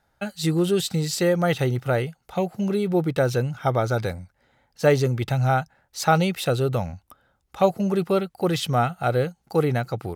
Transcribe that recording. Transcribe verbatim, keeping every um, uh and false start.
जिगुजौ स्निजिसे मायथाइनिफ्राय फावखुंग्रि बबीताजों हाबा जादों, जायजों बिथांहा सानै फिसाजो दं, फावखुंग्रिफोर करिश्मा आरो करिना कापुर।